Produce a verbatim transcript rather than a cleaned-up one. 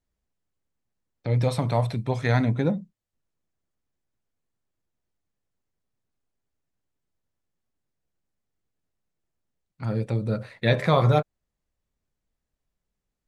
طب انت اصلا بتعرفي تطبخي يعني وكده؟ أيوة، طب ده يعني انت كده واخدها.